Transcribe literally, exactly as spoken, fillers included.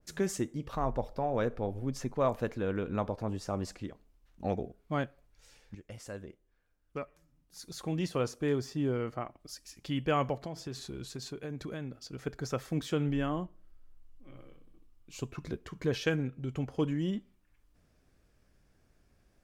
Est-ce que c'est hyper important ouais, pour vous? C'est quoi en fait le, le, l'importance du service client, en gros? Ouais. Du S A V. Bah, ce qu'on dit sur l'aspect aussi, euh, ce qui est hyper important, c'est ce, c'est ce end-to-end. C'est le fait que ça fonctionne bien euh, sur toute la, toute la chaîne de ton produit.